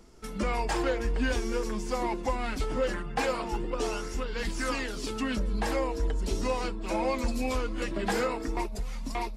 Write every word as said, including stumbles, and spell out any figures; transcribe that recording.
No better yet, let us all buy and pray together. They say it's streets and numbers, and God's the only one that can help.